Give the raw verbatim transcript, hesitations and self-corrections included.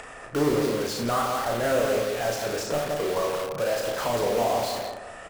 Buddhism is not primarily as to the stuff of the world, but as to causal laws.